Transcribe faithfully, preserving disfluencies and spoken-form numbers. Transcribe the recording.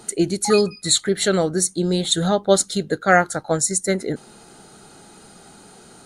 a detailed description of this image to help us keep the character consistent in